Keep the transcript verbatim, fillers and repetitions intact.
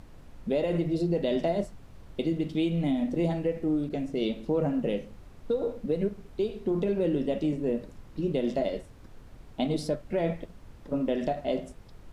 Whereas if you see the delta S, it is between uh, three hundred to, you can say, four hundred. So when you take total value, that is the P delta S, and you subtract from delta H